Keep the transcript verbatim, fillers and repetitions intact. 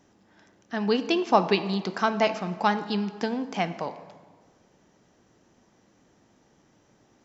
I'm waiting for Brittney to come back from Kuan Im Tng Temple.